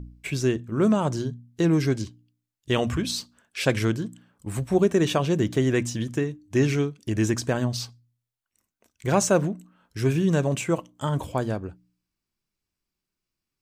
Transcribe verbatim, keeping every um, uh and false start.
diffusés le mardi et le jeudi. Et en plus, chaque jeudi, vous pourrez télécharger des cahiers d'activités, des jeux et des expériences. Grâce à vous, je vis une aventure incroyable.